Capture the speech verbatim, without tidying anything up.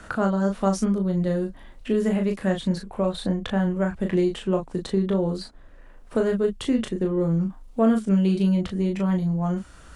Carlyle fastened the window, drew the heavy curtains across, and turned rapidly to lock the two doors, for there were two to the room, one of them leading into the adjoining one.